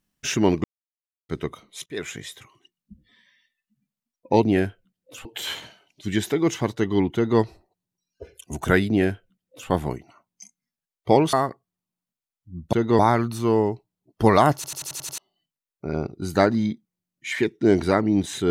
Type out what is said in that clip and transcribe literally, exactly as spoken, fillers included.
Szymon Petok z pierwszej strony. O nie, od dwudziestego czwartego lutego w Ukrainie trwa wojna. Polska tego bardzo Polacy zdali świetny egzamin z